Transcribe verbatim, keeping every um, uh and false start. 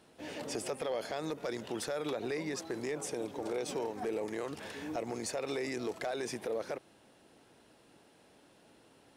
Se está trabajando para impulsar las leyes pendientes en el Congreso de la Unión, armonizar leyes locales y trabajar